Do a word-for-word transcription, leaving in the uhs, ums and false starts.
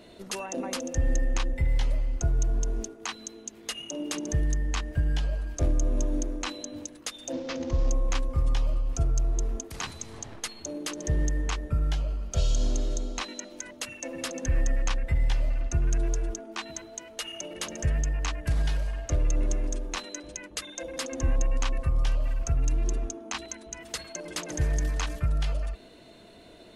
Grind my